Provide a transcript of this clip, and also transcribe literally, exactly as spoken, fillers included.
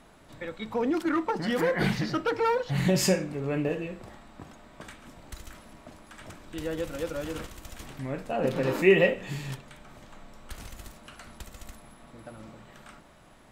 ¿Pero qué coño? ¿Qué ropas lleva? ¿Es Santa Claus? Es el duende, tío. Sí, ya hay otro, hay otro, hay otro. Muerta, de perfil, eh.